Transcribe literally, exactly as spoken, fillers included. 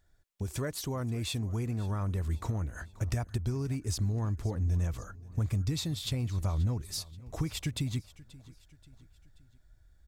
With threats to our nation waiting around every corner, adaptability is more important than ever. When conditions change without notice, quick strategic